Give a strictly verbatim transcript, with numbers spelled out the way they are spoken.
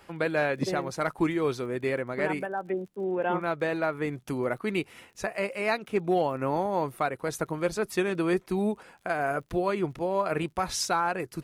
Un bel, diciamo, sì. Sarà curioso vedere magari una bella avventura. Una bella avventura. Quindi è, è anche buono fare questa conversazione dove tu eh, puoi un po' ripassare tutti